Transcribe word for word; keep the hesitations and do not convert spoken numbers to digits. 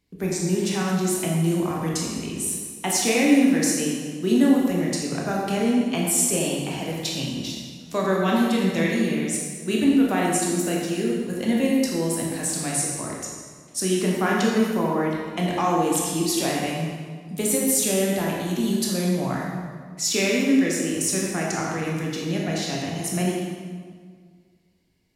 It brings new challenges and new opportunities. At Strayer University, we know a thing or two about getting and staying ahead of change. For over one hundred thirty years, we've been providing students like you with innovative tools and customized support, so you can find your way forward and always keep striving. Visit strayer dot e d u to learn more. Strayer University is certified to operate in Virginia by S H E V and has many